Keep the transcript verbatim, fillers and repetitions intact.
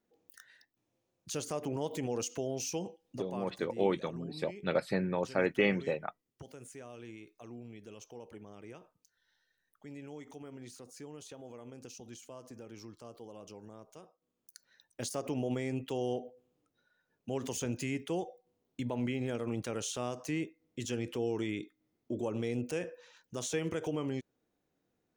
c'è stato un ottimo responso と da 思う parte 人が多い di と思うんですよ。 alunni, なんか洗脳されてみたい genitori, な。 potenziali alunni della scuola primaria. Quindi noi come amministrazione siamo veramente soddisfatti del risultato della giornata. È stato un momento molto sentito, i bambini erano interessati, i genitori ugualmente. Da sempre come amministrazione